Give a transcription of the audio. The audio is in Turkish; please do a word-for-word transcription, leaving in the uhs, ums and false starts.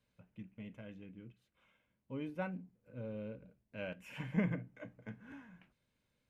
gitmeyi tercih ediyoruz. O yüzden e, evet.